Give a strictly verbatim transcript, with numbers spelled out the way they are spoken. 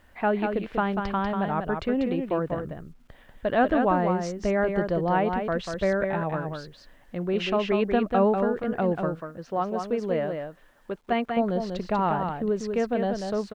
how you can find time and opportunity for them. But otherwise, they are the delight of our spare hours, and we shall read them over and over as long as we live, with thankfulness to God, who has given us so